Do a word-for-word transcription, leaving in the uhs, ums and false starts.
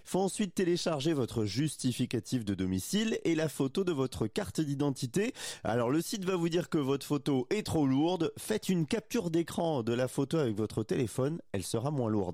Il faut ensuite télécharger votre justificatif de domicile et la photo de votre carte d'identité. Alors le site va vous dire que votre photo est trop lourde. Faites une capture d'écran de la photo avec votre téléphone, elle sera moins lourde.